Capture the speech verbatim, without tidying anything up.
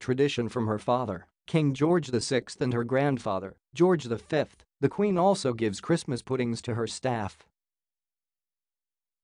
tradition from her father, King George the sixth, and her grandfather, George the fifth. The Queen also gives Christmas puddings to her staff.